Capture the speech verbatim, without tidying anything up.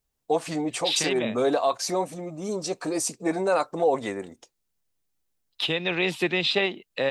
O filmi çok Şey severim. mi? Böyle aksiyon filmi deyince klasiklerinden aklıma o gelir ilk. Keanu Reeves dediğin şey